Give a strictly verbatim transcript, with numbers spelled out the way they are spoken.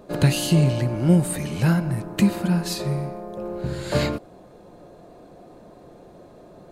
Τα χείλη μου φυλάνε τη φράση